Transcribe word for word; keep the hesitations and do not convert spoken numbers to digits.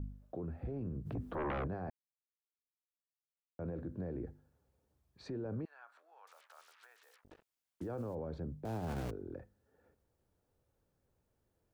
kun henki tulee näin. neljäkymmentäneljä. Sillä minä vuodatan vedet Janovaisen päälle.